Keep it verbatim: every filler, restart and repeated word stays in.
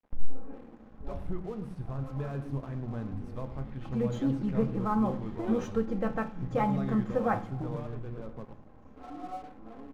Включи, Игорь Иванов. Ну что тебя так тянет танцевать?